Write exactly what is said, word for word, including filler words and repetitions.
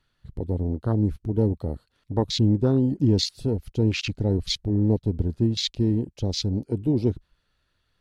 podarunkami w pudełkach. Boxing Day jest w części krajów wspólnoty brytyjskiej czasem dużych